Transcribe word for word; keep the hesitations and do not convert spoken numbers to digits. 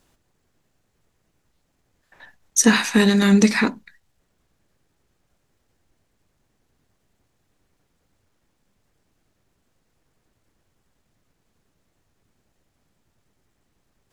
صح، فعلا عندك حق.